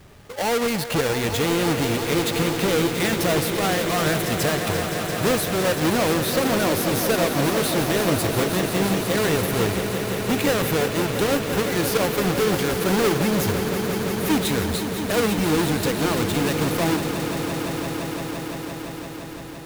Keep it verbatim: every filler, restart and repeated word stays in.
Always carry a J M D H K K anti-spy R F detector. This will let you know if someone else has set up more surveillance equipment in the area for you. Be careful and don't put yourself in danger for no reason. Features: L E D laser technology that can find